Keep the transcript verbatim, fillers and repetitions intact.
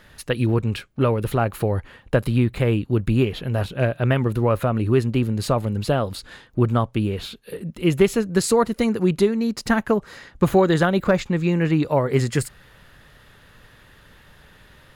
that you wouldn't lower the flag for, that the U K would be it, and that uh, a member of the royal family who isn't even the sovereign themselves would not be it. Is this a, the sort of thing that we do need to tackle before there's any question of unity, or is it just...